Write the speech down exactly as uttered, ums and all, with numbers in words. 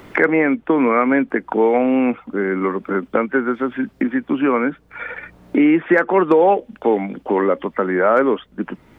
nuevamente con eh, los representantes de esas instituciones y se acordó con, con la totalidad de los diputados